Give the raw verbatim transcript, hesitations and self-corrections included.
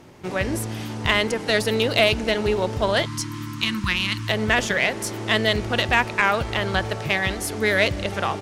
penguins, and if there's a new egg, then we will pull it and weigh it and measure it, and then put it back out and let the parents rear it if at all